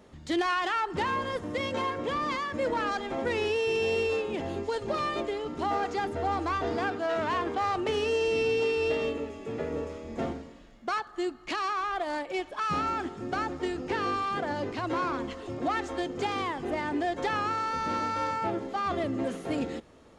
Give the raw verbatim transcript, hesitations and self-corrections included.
Tonight I'm gonna sing and play and be wild and free, with wine to pour just for my lover and for me. Batucada, it's on, Batucada, come on, watch the dance and the dawn fall in the sea.